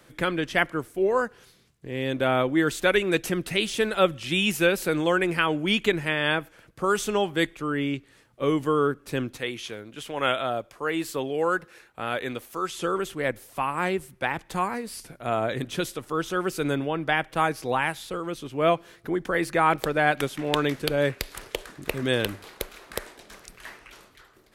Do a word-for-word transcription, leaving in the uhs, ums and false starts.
Come to chapter four, and uh, we are studying the temptation of Jesus and learning how we can have personal victory over temptation. Just want to uh, praise the Lord. Uh, in the first service, we had five baptized uh, in just the first service, and then one baptized last service as well. Can we praise God for that this morning today? Amen.